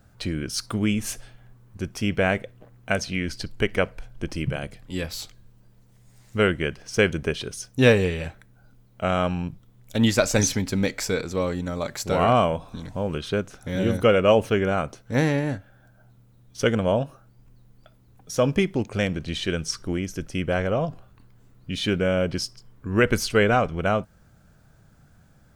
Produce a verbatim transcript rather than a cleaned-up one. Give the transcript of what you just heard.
to squeeze the tea bag as you used to pick up the tea bag. Yes. Very good. Save the dishes. Yeah, yeah, yeah. Um, and use that same spoon to mix it as well, you know, like stir. Wow. It, you know. Holy shit. Yeah, You've yeah. got it all figured out. Yeah, yeah, yeah. Second of all, some people claim that you shouldn't squeeze the tea bag at all. You should uh, just rip it straight out without